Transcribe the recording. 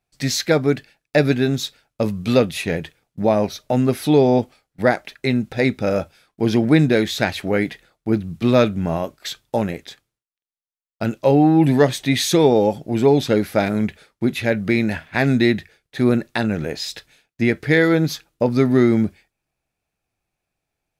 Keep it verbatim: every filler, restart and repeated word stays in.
discovered evidence of bloodshed, whilst on the floor, wrapped in paper, was a window sash weight with blood marks on it. An old rusty saw was also found, which had been handed to an analyst. The appearance of the room